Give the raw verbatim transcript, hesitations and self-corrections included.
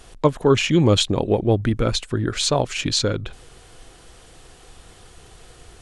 "Of course you must know what will be best for yourself," she said.